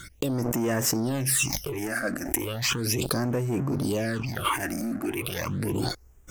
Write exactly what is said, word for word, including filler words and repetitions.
Emiti ya kinyaatsi eri ahagati y'enshozi kandi ahaiguru yaayo hariyo eiguru rya buru.